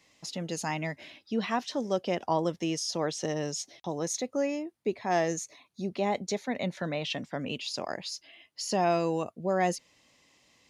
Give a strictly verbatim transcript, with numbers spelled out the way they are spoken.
costume designer, you have to look at all of these sources holistically because you get different information from each source. So whereas